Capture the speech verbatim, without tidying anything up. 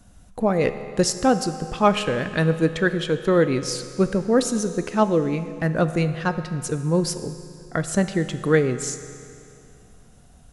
Quiet, the studs of the Pasha and of the Turkish authorities, with the horses of the cavalry and of the inhabitants of Mosul, are sent here to graze.